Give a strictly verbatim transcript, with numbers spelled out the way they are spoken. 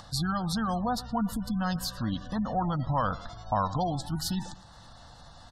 zero zero West one hundred fifty-ninth Street in Orland Park. Our goal is to exceed